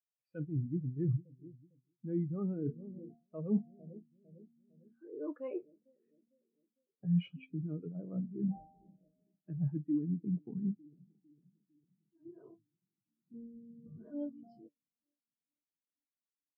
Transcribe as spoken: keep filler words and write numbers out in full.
something you can do. No, you don't. Hello? Are you okay? I just want you to know that I love you. And I would do anything for you. I know. I love you too.